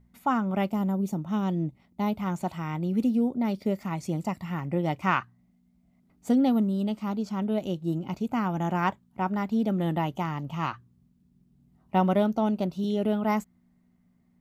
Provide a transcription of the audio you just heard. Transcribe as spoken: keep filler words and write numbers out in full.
ฟังรายการนาวีสัมพันธ์ได้ทางสถานีวิทยุในเครือข่ายเสียงจากทหารเรือค่ะซึ่งในวันนี้นะคะดิฉันเรือเอกหญิงอธิตาวรรณรัตน์รับหน้าที่ดำเนินรายการค่ะเรามาเริ่มต้นกันที่เรื่องแรก